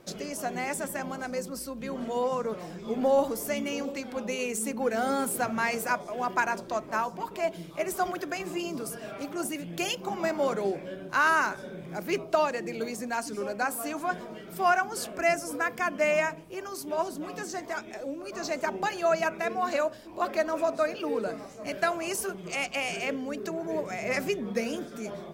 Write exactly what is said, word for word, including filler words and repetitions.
Justiça, né? Essa semana mesmo subiu o morro, o morro sem nenhum tipo de segurança, mas um aparato total, porque eles são muito bem-vindos. Inclusive, quem comemorou a, a vitória de Luiz Inácio Lula da Silva foram os presos na cadeia e nos morros. Muita gente, muita gente apanhou e até morreu porque não votou em Lula. Então, isso é, é, é muito é evidente